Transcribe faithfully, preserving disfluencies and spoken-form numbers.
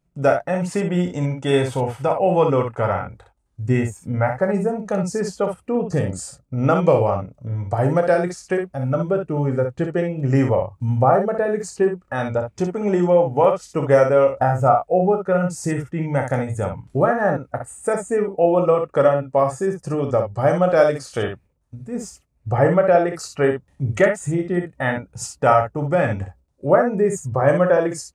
the M C B in case of the overload current. This mechanism consists of two things. Number one, bimetallic strip, and number two is a tipping lever. Bimetallic strip and the tipping lever works together as a overcurrent safety mechanism. When an excessive overload current passes through the bimetallic strip, this bimetallic strip gets heated and start to bend. When this bimetallic